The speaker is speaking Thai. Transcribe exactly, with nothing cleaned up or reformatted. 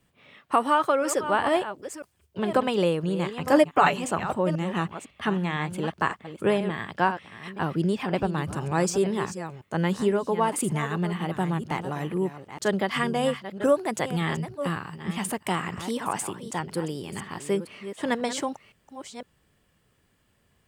พอพ่อเขารู้สึกว่าเอ้ยมันก็ไม่เลวนี่นะก็เลยปล่อยให้สองคนนะคะทำงานศิลปะเรื่อยมาก็วินนี่ทำได้ประมาณสองร้อยชิ้นค่ะตอนนั้นฮีโร่ก็วาดสีน้ำนะคะได้ประมาณแปดร้อยรูปจนกระทั่งได้ร่วมกันจัดงานนิทรรศการที่หอศิลป์จามจุรีนะคะซึ่งช่วงนั้นเป็นช่วง